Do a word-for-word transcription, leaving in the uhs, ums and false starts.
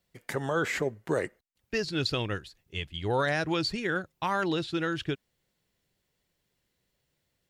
A commercial break. Business owners, if your ad was here, our listeners could